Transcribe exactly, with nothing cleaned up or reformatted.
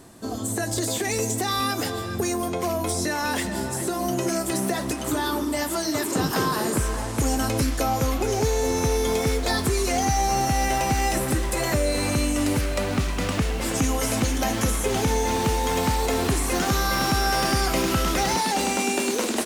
Such a strange time, we were both shy, so nervous that the ground never left our eyes. When I think all the way back to yesterday, you were sweet like the sun.